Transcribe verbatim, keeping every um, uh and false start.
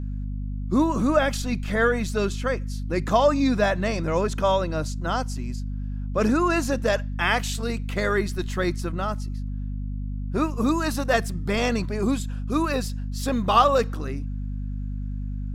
Who, who actually carries those traits? They call you that name. They're always calling us Nazis. But who is it that actually carries the traits of Nazis? Who, who is it that's banning people? Who's, who is symbolically